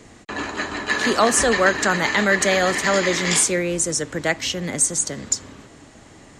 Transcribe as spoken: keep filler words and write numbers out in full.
He also worked on the Emmerdale television series as a production assistant.